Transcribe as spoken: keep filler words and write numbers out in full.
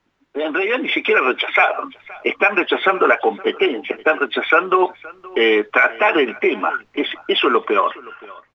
en realidad ni siquiera rechazaron, están rechazando la competencia, están rechazando eh, tratar el tema, es, eso es lo peor.